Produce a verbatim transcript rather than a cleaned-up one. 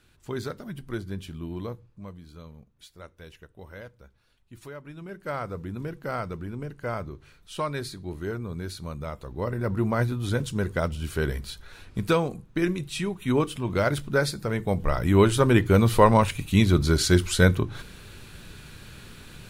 Foi exatamente o presidente Lula, com uma visão estratégica correta, que foi abrindo mercado, abrindo mercado, abrindo mercado. Só nesse governo, nesse mandato agora, ele abriu mais de duzentos mercados diferentes. Então, permitiu que outros lugares pudessem também comprar. E hoje os americanos formam, acho que quinze ou dezesseis por cento